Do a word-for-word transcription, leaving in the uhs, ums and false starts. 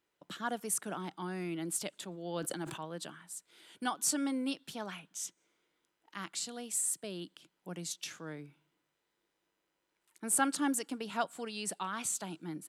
part of this could I own and step towards and apologize? Not to manipulate, actually speak what is true. And sometimes it can be helpful to use I statements